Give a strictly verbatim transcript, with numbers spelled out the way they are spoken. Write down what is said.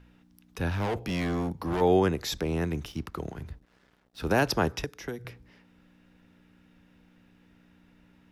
to help you grow and expand and keep going. So that's my tip trick.